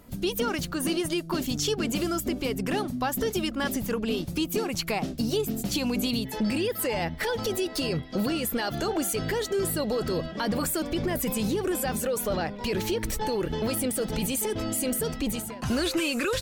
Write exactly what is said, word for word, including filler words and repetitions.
Пятерочку завезли кофе Чибо девяносто пять грамм по сто девятнадцать рублей. Пятерочка. Есть чем удивить. Греция. Халкидики. Выезд на автобусе каждую субботу. От двухсот пятнадцати евро за взрослого. Перфект тур. восемьсот пятьдесят семьсот пятьдесят. Нужны игрушки?